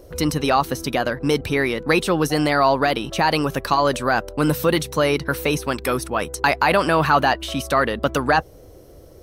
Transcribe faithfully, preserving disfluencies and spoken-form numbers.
into the office together, mid-period. Rachel was in there already, chatting with a college rep. When the footage played, her face went ghost white. I, I don't know how that she started, but the rep